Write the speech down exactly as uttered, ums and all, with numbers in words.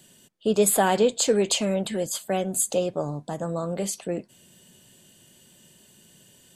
He decided to return to his friend's stable by the longest route.